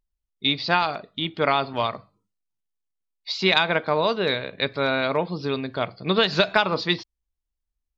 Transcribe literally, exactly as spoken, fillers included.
И вся и пиратвар. Все агроколоды это рофл зеленые карты. Ну то есть карта светится